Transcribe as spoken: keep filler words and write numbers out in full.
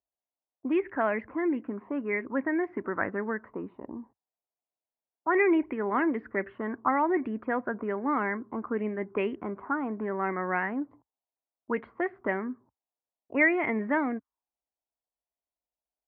These colors can be configured within the Supervisor workstation. Underneath the alarm description are all the details of the alarm, including the date and time the alarm arrived, which system, area and zone,